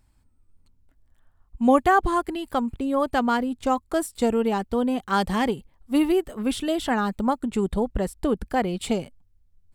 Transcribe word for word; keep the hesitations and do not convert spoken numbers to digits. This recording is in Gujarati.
મોટાભાગની કંપનીઓ તમારી ચોક્કસ જરૂરિયાતોને આધારે વિવિધ વિશ્લેષણાત્મક જૂથો પ્રસ્તુત કરે છે.